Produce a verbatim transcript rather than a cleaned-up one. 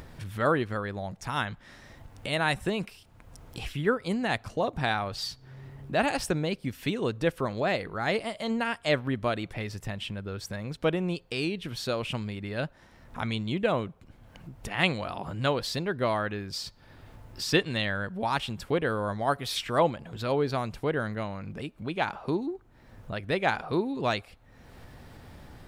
very, very long time. And I think if you're in that clubhouse, that has to make you feel a different way, right? And not everybody pays attention to those things, but in the age of social media, I mean, you know dang well Noah Syndergaard is sitting there watching Twitter, or Marcus Stroman, who's always on Twitter and going, "They we got who? Like, they got who?" Like,